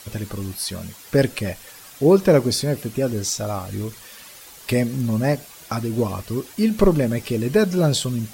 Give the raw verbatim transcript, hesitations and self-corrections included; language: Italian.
le produzioni, perché oltre alla questione effettiva del salario che non è adeguato, il problema è che le deadline sono